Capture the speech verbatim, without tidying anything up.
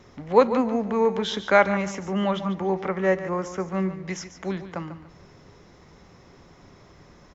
Вот было, было бы шикарно, если бы можно было управлять голосовым без пультом.